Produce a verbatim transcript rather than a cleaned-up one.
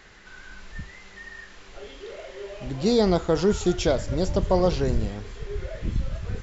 где я нахожусь сейчас местоположение